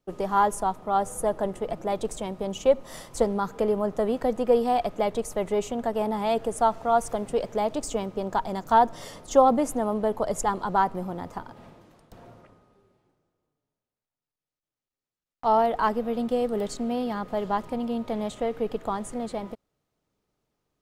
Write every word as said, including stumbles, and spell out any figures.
सूरत-ए-हाल soft cross country athletics championship चंद माह के लिए मुलतवी कर दी गई है। एथलेटिक्स फेडरेशन का कहना है कि soft cross country athletics champion का इनेकाद चौबीस नवंबर को इस्लामाबाद में होना था। और आगे बढ़ेंगे बुलेटिन में, यहाँ पर बात करेंगे इंटरनेशनल क्रिकेट काउंसिल ने चैंपियन